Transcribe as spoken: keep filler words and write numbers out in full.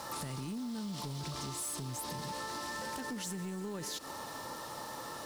в старинном городе Суздале. Так уж завелось,